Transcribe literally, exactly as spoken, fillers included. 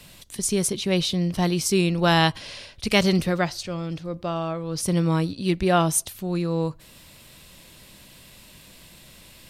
foresee a situation fairly soon where to get into a restaurant or a bar or cinema, you'd be asked for your